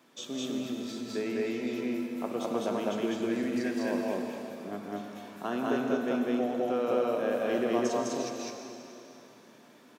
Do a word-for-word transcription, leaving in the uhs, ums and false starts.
desde aproximadamente dois mil e dezenove. Ainda também conta a elevação